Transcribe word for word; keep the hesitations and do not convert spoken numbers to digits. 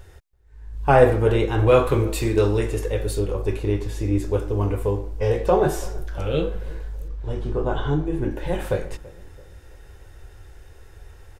Hi everybody, and welcome to the latest episode of the Curator Series with the wonderful Eric Thomas. Hello. Like you got that hand movement perfect.